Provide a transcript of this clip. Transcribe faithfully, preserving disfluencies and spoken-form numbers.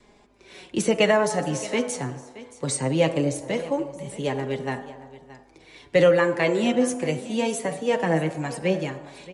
Y se quedaba satisfecha, pues sabía que el espejo decía la verdad. Pero Blancanieves crecía y se hacía cada vez más bella,